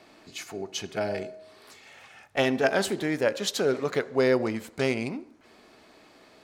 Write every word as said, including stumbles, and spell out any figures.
for today. And uh, as we do that, just to look at where we've been,